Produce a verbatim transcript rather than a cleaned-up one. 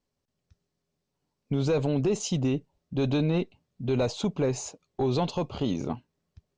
Nous avons décidé de donner de la souplesse aux entreprises.